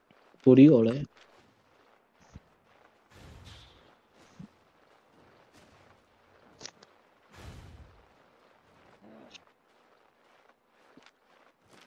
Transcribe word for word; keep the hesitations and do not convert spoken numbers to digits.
不理我嘞。